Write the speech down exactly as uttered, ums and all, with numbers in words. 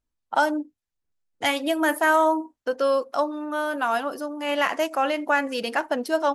Ơ, này nhưng mà sao từ từ ông ờ, nói nội dung nghe lạ thế, có liên quan gì đến các phần trước không?